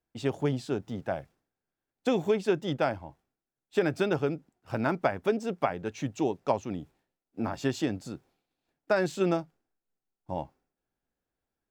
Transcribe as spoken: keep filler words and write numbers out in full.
一些灰色地带。这个灰色地带哈，现在真的很很难百分之百的去做，告诉你哪些限制。但是呢，哦，